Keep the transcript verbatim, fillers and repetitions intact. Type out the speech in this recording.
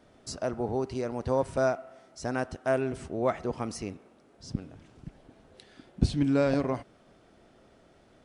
البهوتي المتوفى سنة ألف وواحد وخمسين. بسم الله. بسم الله الرحمن